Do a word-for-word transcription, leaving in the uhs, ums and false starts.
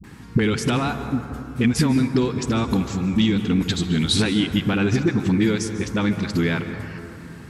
Pero estaba, en ese momento estaba confundido entre muchas opciones. O sea, y, y para decirte confundido es, estaba entre estudiar